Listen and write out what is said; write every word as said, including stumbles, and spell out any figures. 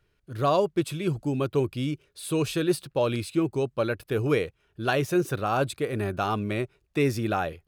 راؤ پچھلی حکومتوں کی سوشلسٹ پالیسیوں کو پلٹتے ہوئے لائسنس راج کے انہدام میں تیزی لائے۔